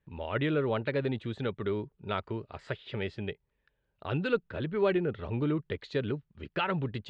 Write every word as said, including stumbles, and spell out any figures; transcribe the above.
Modular వంటగదిని చూసినప్పుడు నాకు అసహ్యమేసింది. అందులో కలిపి వాడిన రంగులు, టెక్స్చర్లు వికారం పుట్టించాయి.